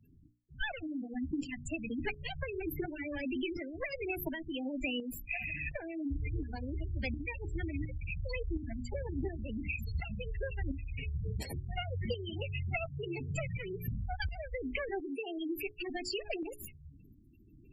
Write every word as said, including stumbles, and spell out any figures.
I remember once in captivity, but every once in a while I begin to reminisce about the old days. Um, I think the devil coming, waiting for twelve building, something good, smoking, smoking a difference. What are the good old days? How about you, Ernest?